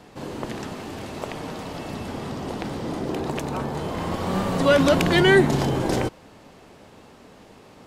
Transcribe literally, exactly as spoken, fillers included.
Do I look thinner?